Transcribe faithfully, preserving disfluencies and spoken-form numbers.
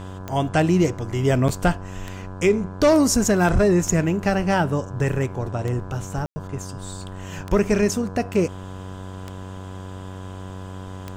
onta Lidia, y pues Lidia no está. Entonces en las redes se han encargado de recordar el pasado, Jesús, porque resulta que